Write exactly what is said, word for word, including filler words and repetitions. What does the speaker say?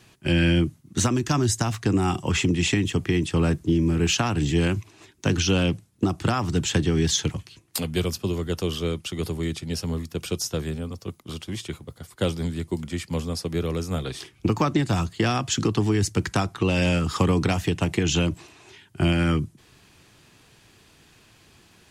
Zamykamy stawkę na osiemdziesięciopięcioletnim Ryszardzie, także naprawdę przedział jest szeroki. Biorąc pod uwagę to, że przygotowujecie niesamowite przedstawienia, no to rzeczywiście chyba w każdym wieku gdzieś można sobie rolę znaleźć. Dokładnie tak. Ja przygotowuję spektakle, choreografie takie, że e,